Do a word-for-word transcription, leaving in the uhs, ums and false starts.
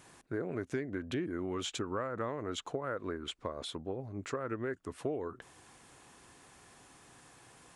The only thing to do was to ride on as quietly as possible and try to make the ford.